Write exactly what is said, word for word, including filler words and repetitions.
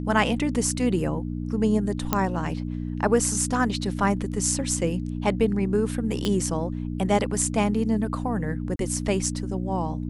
When I entered the studio, glooming in the twilight, I was astonished to find that the Circe had been removed from the easel and that it was standing in a corner with its face to the wall.